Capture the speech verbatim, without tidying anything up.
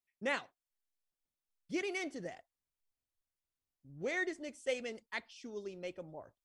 Now, getting into that, where does Nick Saban actually make a mark?